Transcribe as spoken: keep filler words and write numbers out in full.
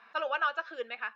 สรุปว่าน้องจะคืนไหมคะ